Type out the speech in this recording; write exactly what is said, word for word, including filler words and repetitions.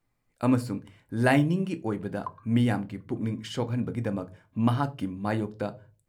ꯑꯃꯁꯨꯡ ꯂꯥꯏꯅꯤꯡꯒꯤ ꯑꯣꯏꯕꯗ ꯃꯤꯌꯥꯝꯒꯤ ꯄꯨꯛꯅꯤꯡ ꯁꯣꯛꯍꯟꯕꯒꯤꯗꯃꯛ ꯃꯍꯥꯛꯀꯤ ꯃꯥꯌꯣꯛꯇ